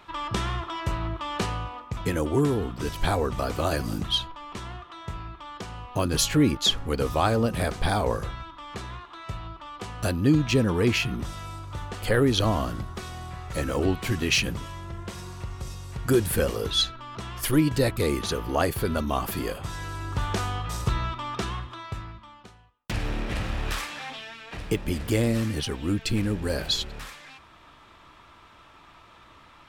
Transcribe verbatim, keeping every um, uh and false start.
In a world that's powered by violence, on the streets where the violent have power, a new generation carries on an old tradition. Goodfellas, three decades of life in the mafia. It began as a routine arrest,